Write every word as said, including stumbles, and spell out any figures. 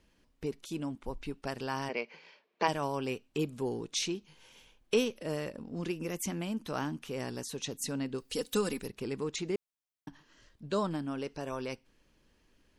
per chi non può più parlare, parole e voci, e eh, un ringraziamento anche all'Associazione Doppiatori, perché le voci del donano le parole a